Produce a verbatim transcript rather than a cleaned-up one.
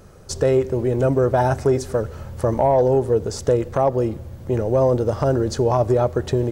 State, there will be a number of athletes for, from all over the state, probably you know well into the hundreds, who will have the opportunity